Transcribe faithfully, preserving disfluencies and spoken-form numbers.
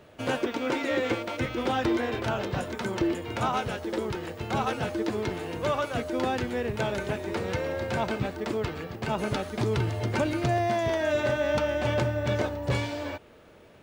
नच कुड़िए एक बारी मेरे नाल नच कुड़िए आह नच कुड़िए आह नच कुड़िए ओह एक बारी मेरे नाल नच कुड़िए आह नच कुड़िए आह नच कुड़िए बोलिए